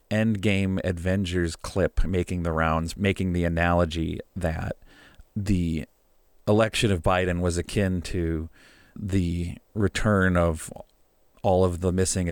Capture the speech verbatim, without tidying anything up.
Endgame Avengers clip making the rounds, making the analogy that the election of Biden was akin to the return of all of the missing